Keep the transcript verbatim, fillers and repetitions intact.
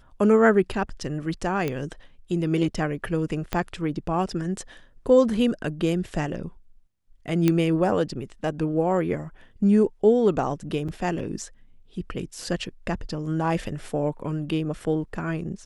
honorary captain retired in the military clothing factory department, called him a game fellow. And you may well admit that the warrior knew all about game fellows. He played such a capital knife and fork on game of all kinds.